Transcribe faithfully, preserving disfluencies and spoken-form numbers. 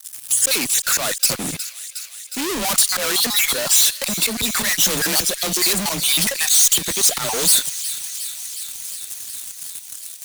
Faith, cried Timmy. Do you want to marry Demetrius and give me grandchildren as ugly as monkeys and as stupid as owls?